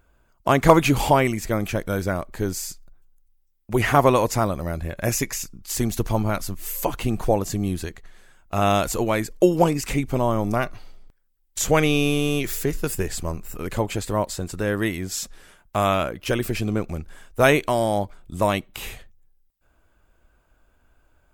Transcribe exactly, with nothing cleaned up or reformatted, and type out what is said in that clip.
I encourage you highly to go and check those out, because we have a lot of talent around here. Essex seems to pump out some fucking quality music. Uh, so always, always keep an eye on that. twenty-fifth of this month at the Colchester Arts Centre, there is uh, Jellyfish and the Milkman. They are like